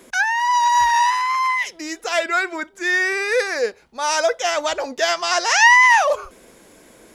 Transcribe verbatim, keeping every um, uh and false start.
ดีใจด้วยหมูจีมาแล้วแกวันของแกมาแล้ว